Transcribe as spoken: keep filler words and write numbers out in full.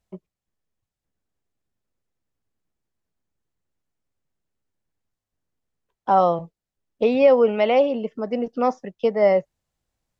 اه، هي والملاهي اللي في مدينة نصر كده،